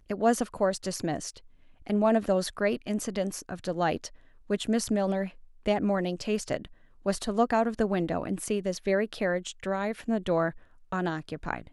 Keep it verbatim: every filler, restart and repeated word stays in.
It was, of course, dismissed, and one of those great incidents of delight which Miss Milner that morning tasted was to look out of the window and see this very carriage drive from the door unoccupied.